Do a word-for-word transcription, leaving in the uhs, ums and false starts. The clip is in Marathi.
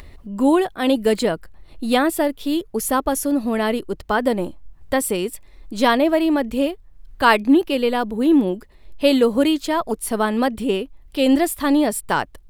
गूळ आणि गजक यांसारखी उसापासून होणारी उत्पादने तसेच जानेवारीमध्ये काढणी केलेला भुईमूग हे लोहरीच्या उत्सवांमध्ये केंद्रस्थानी असतात.